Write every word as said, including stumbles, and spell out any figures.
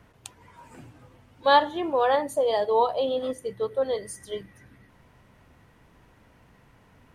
Margie Moran se graduó en el instituto en el St.